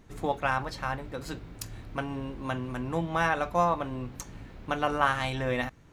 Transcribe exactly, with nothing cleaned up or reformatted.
ฟัวกราเมื่อเช้านี่รู้สึกมันมันมันนุ่มมากแล้วก็มันมันละลายเลยนะ